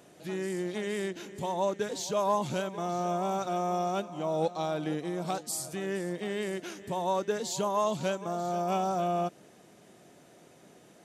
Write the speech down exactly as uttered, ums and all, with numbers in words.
پادشاه من یا علی هستی پادشاه من.